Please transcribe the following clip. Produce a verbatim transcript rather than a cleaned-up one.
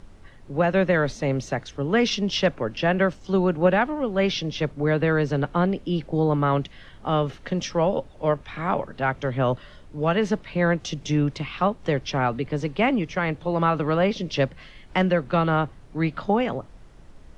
Whether they're a same-sex relationship or gender fluid, whatever relationship where there is an unequal amount of control or power, Doctor Hill, what is a parent to do to help their child? Because, again, you try and pull them out of the relationship, and they're gonna recoil.